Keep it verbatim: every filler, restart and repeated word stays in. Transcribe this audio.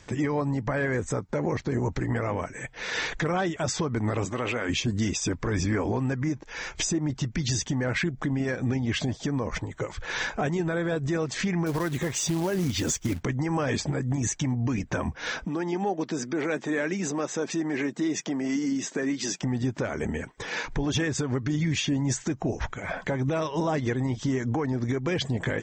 и он не появится от того, что его премировали. Край особенно раздражающее действие произвел. Он набит всеми типическими ошибками нынешних киношников. Они норовят делать фильмы вроде как символические, поднимаясь над низким бытом, но не могут избежать реализма со всеми житейскими и историческими деталями. Получается вопиющая нестыковка. Когда лагерники гонят ГБшника